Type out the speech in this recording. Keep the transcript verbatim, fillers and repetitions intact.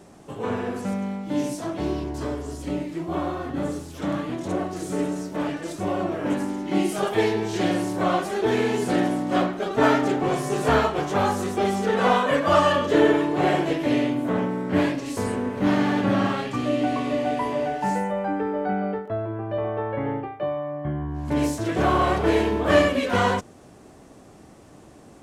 Quest, Isabitos, iguanas, giant tortoises, vipers, cormorants, geese of inches, frogs and lizards, duck the platypuses, albatrosses, Mister Darwin wondered where they came from, and he soon had ideas. Mister Darwin, when he got